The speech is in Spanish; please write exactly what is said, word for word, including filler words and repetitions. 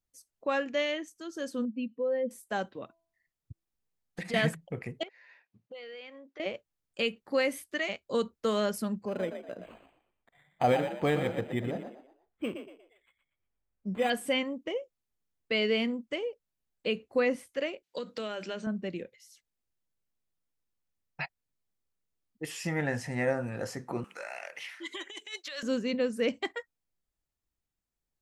¿Cuál de estos es un tipo de estatua? ¿Yacente, Ok. pedente, ecuestre o todas son correctas? A ver, ¿puedes repetirla? ¿Yacente, pedente, ecuestre o todas las anteriores? Eso sí me la enseñaron en la secundaria. Yo eso sí no sé.